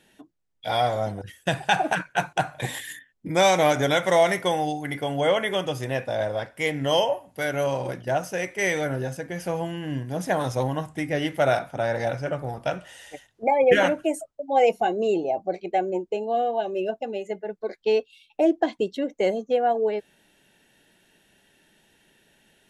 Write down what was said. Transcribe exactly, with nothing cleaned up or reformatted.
Ah, bueno. No, no, yo no he probado ni con, ni con huevo ni con tocineta, de verdad que no, pero ya sé que, bueno, ya sé que son un, ¿no se llaman? Son unos tics allí para, para agregárselos como tal. No, yo creo Ya. que eso es como de familia, porque también tengo amigos que me dicen, pero ¿por qué el pasticho de ustedes lleva huevo?